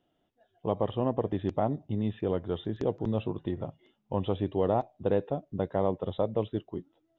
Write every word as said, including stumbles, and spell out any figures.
La persona participant inicia l'exercici al punt de sortida, on se situarà dreta de cara al traçat del circuit.